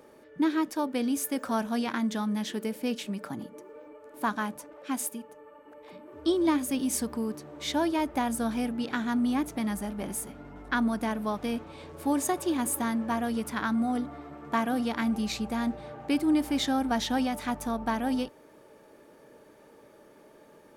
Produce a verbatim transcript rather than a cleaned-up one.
نه حتی به لیست کارهای انجام نشده فکر می کنید. فقط هستید. این لحظه ای سکوت شاید در ظاهر بی اهمیت به نظر برسه، اما در واقع فرصتی هستند برای تأمل، برای اندیشیدن بدون فشار و شاید حتی برای